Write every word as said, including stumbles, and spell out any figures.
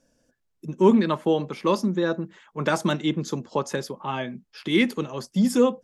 in irgendeiner Form beschlossen werden und dass man eben zum Prozessualen steht. Und aus dieser